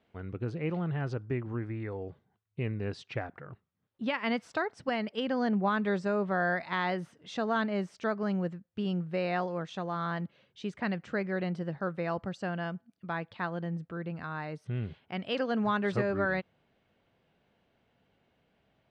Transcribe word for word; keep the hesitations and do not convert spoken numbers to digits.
because Adolin has a big reveal in this chapter. Yeah, and it starts when Adolin wanders over as Shallan is struggling with being Veil or Shallan. She's kind of triggered into the, her Veil persona by Kaladin's brooding eyes. Hmm. And Adolin wanders so over and